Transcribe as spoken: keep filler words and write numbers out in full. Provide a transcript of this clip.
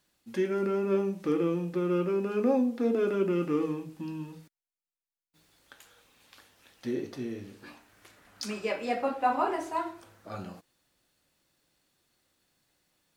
T'es, t'es... Mais il n'y a, a pas de parole à ça? Ah non.